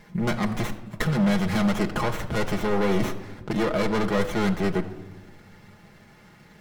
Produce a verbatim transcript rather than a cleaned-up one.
I just can't imagine how much it costs to purchase all these, but you're able to go through and do the